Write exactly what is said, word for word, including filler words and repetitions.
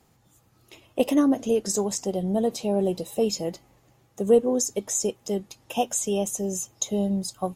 Economically exhausted and militarily defeated, the rebels accepted Caxias's terms of peace.